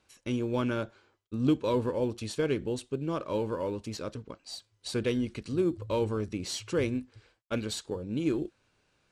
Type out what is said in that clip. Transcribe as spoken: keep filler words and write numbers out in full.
and you want to loop over all of these variables, but not over all of these other ones. So then you could loop over the string underscore new,